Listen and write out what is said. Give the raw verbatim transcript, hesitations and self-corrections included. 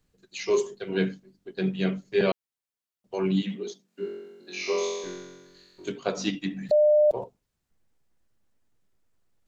des choses que tu aimerais, que tu aimes bien faire dans ton livre, est-ce que des choses que tu pratiques depuis